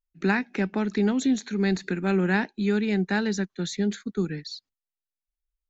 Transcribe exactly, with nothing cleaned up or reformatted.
Pla que aporti nous instruments per valorar i orientar les actuacions futures.